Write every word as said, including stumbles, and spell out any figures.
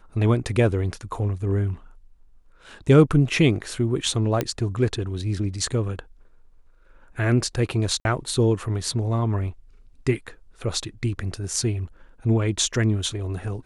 and they went together into the corner of the room. The open chink through which some light still glittered was easily discovered, and, taking a stout sword from his small armoury, Dick thrust it deep into the seam and weighed strenuously on the hilt.